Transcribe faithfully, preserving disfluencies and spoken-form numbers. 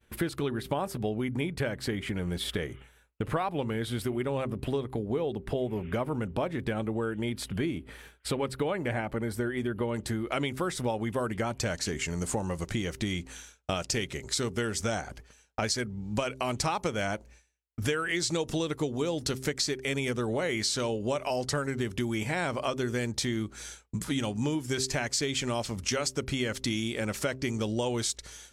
fiscally responsible, we'd need taxation in this state. The problem is, is that we don't have the political will to pull the government budget down to where it needs to be. So what's going to happen is they're either going to, I mean, first of all, we've already got taxation in the form of a P F D uh, taking. So there's that. I said, but on top of that, there is no political will to fix it any other way. So what alternative do we have other than to, you know, move this taxation off of just the P F D and affecting the lowest